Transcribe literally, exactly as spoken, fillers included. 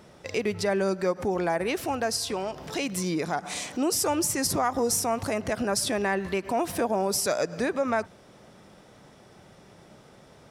et de dialogue pour la refondation, Prédire. Nous sommes ce soir au Centre international des conférences de Bamako.